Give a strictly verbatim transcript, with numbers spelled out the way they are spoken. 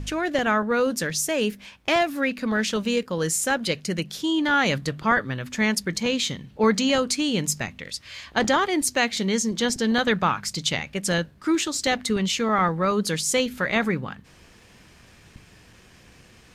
ensure that our roads are safe, every commercial vehicle is subject to the keen eye of Department of Transportation, or D O T inspectors. A D O T inspection isn't just another box to check. It's a crucial step to ensure our roads are safe for everyone.